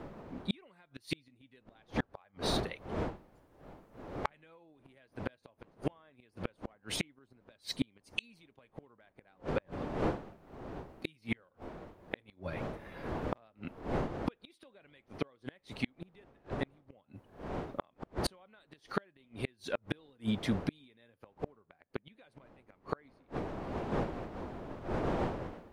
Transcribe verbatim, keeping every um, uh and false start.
you don't have the season he did last year by mistake. I know he has the best offensive line, he has the best wide receivers, and the best scheme. It's easy to play quarterback at Alabama. Easier, anyway. Um, but you still got to make the throws and execute, and he did that, and he won. Um, so I'm not discrediting his ability to be an N F L quarterback, but you guys might think I'm crazy.